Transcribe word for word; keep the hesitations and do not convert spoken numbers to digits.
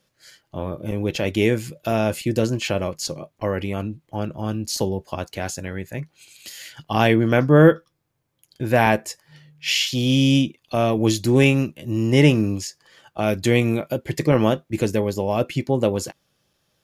uh, in which I gave a few dozen shoutouts already on, on, on solo podcasts and everything. I remember that she uh, was doing knittings uh, during a particular month because there was a lot of people that was